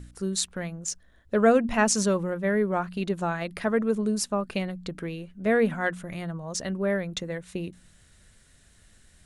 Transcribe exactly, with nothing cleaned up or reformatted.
Blue Springs. The road passes over a very rocky divide covered with loose volcanic debris, very hard for animals and wearing to their feet.